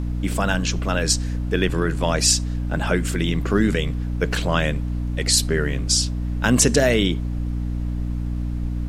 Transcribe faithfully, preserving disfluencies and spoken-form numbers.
Your financial planners deliver advice and hopefully improving the client experience. And today,